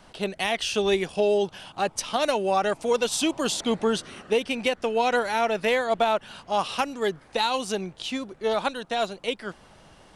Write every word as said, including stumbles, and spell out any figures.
can actually hold a ton of water. For the super scoopers, they can get the water out of there about one hundred thousand acre